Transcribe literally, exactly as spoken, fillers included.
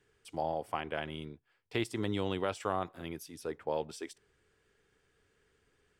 small fine dining tasting menu only restaurant. I think it seats like twelve to sixteen.